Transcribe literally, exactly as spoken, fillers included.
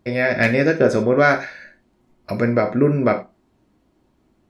อย่างเงี้ยอันนี้ถ้าเกิดสมมุติว่าเอาเป็นแบบรุ่นแบบ